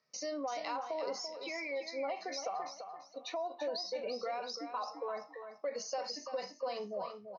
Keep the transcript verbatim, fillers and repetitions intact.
Reason why Apple is superior to Microsoft. Patrol posted and grabbed some popcorn for the subsequent flame war.